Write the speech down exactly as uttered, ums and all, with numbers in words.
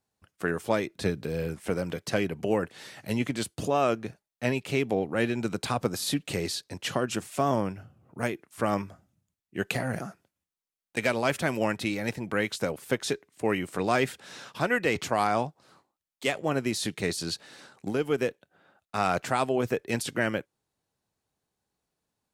for your flight to, to for them to tell you to board, and you could just plug any cable right into the top of the suitcase and charge your phone right from your carry-on. They got a lifetime warranty. Anything breaks, they'll fix it for you for life. one hundred day trial. Get one of these suitcases. Live with it. Uh, travel with it. Instagram it.